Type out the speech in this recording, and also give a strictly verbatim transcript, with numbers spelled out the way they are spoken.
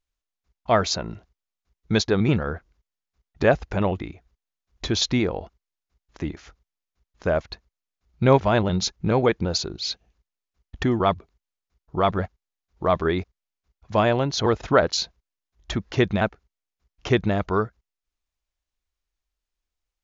arson, misdemeanor, death penalty, to steal, thief, theft, no violence, no witnesses, to rob, robbery, robbery, violence or threats, to kidnap, kidnapper,